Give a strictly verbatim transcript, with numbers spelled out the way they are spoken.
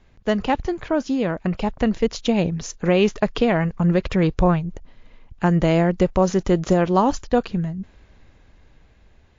Then Captain Crozier and Captain Fitzjames raised a cairn on Victory Point, and there deposited their last document.